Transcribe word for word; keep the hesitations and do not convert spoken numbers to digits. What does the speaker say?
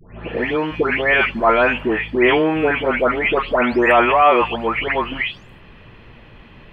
en un primer balance de un enfrentamiento tan devaluado como el que hemos visto.